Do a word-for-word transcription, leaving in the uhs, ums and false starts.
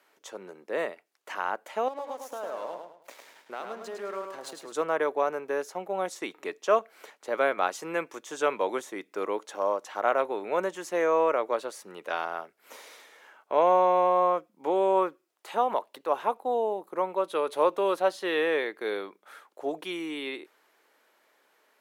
쳤는데 다 태워 먹었어요. 남은 재료로 다시 도전하려고 하는데 성공할 수 있겠죠? 제발 맛있는 부추전 먹을 수 있도록 저 잘하라고 응원해주세요 라고 하셨습니다. 어... 뭐... 태워 먹기도 하고 그런 거죠. 저도 사실 그 고기